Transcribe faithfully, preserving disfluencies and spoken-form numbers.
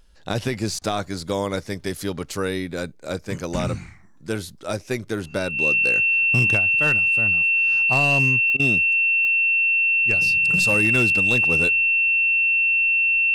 I think his stock is gone. I think they feel betrayed. I, I think a lot of there's. I think there's bad blood there. Okay, fair enough. Fair enough. Um, mm. Yes. I'm sorry. You know who's been linked with it?